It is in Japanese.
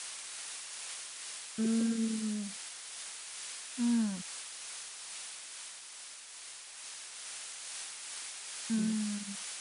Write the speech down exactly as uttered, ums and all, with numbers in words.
うーん。うん。うーん。